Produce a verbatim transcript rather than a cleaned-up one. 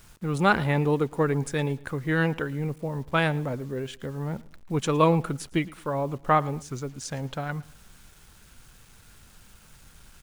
It was not handled according to any coherent or uniform plan by the British government, which alone could speak for all the provinces at the same time.